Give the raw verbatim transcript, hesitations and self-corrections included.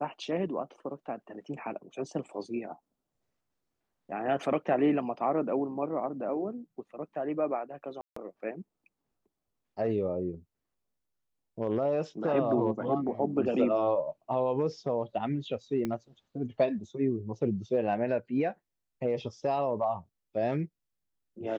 فتحت شاهد وقعدت اتفرجت على ثلاثين حلقه. مسلسل فظيع يعني. انا اتفرجت عليه لما اتعرض اول مره عرض اول، واتفرجت عليه بقى بعدها كذا مره، فاهم؟ ايوه ايوه والله يا اسطى. بحبه هو بحبه طبعا حب بس غريب. آه، هو بص، هو عامل شخصيه مثلا شخصيه الدفاع الدسوقي والنصر الدسوقي اللي عاملها فيها، هي شخصيه على وضعها، فاهم؟ يا